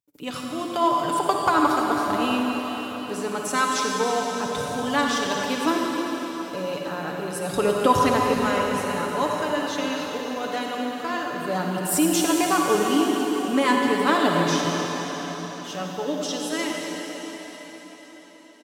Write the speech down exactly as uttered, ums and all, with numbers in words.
יחוו אותו לפחות פעם אחת בחיים, וזה מצב שבו התחולה של הקיבה, זה יכול להיות תוכן הקיבה, זה האוכל שהוא עדיין לא מוקל, והמיצים של הקיבה עולים מהקיבה למשהו. עכשיו, ברור שזה